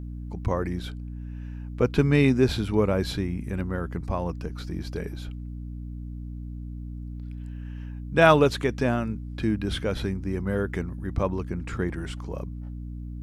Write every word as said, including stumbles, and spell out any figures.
parties. But to me, this is what I see in American politics these days. Now let's get down to discussing the American Republican Traitors Club.